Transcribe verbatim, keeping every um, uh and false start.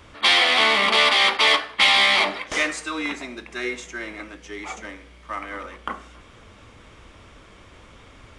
Again, still using the D string and the G string primarily.